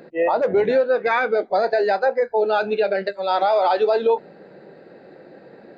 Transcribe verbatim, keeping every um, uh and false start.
हाँ तो वीडियो से क्या है, पता चल जाता है कि कौन आदमी क्या घंटे चला रहा है और आजू बाजू लोग